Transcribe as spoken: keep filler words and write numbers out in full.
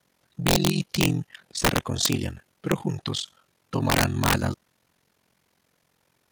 Billy y Tim se reconcilian, pero juntos tomarán malas